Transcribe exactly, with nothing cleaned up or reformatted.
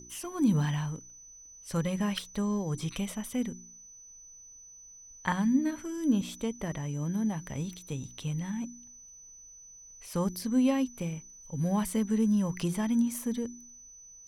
そうに笑う。それが人をおじけさせる。あんな風にしてたら世の中生きていけない。そうつぶやいて思わせぶりに置き去りにする。